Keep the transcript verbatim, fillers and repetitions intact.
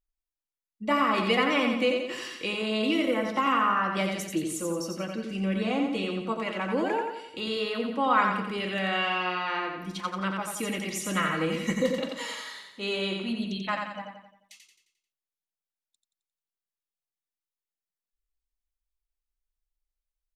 Dai, veramente? Ehm, io in realtà viaggio spesso, soprattutto in Oriente, un po' per lavoro e un po' anche per, eh, diciamo, una passione personale. E quindi mi capita.